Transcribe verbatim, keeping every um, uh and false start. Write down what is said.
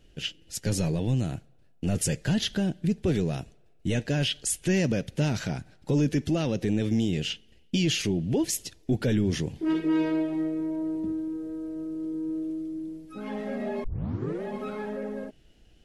— сказала вона. На це качка відповіла: «Яка ж з тебе, птаха, коли ти плавати не вмієш? І шубовсть у калюжу».